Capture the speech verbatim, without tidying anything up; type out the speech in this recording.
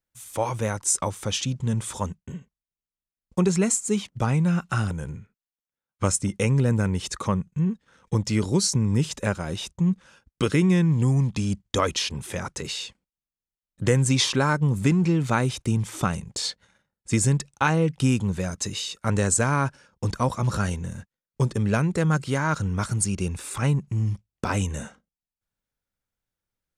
vorwärts auf verschiedenen Fronten. Und es lässt sich beinahe ahnen: Was die Engländer nicht konnten und die Russen nicht erreichten, bringen nun die Deutschen fertig. Denn sie schlagen windelweich den Feind. Sie sind allgegenwärtig an der Saar und auch am Rheine, und im Land der Magyaren machen sie den Feinden Beine.